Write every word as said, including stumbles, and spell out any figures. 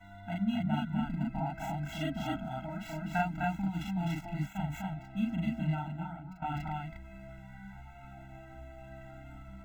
I need not run the box on shit shit horse or about that foolish boy's consent, even if they're not mine.